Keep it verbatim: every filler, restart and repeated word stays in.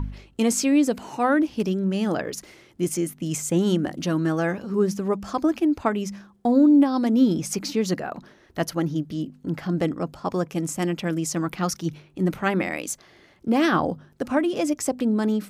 in a series of hard-hitting mailers. This is the same Joe Miller who was the Republican Party's own nominee six years ago. That's when he beat incumbent Republican Senator Lisa Murkowski in the primaries. Now, the party is accepting money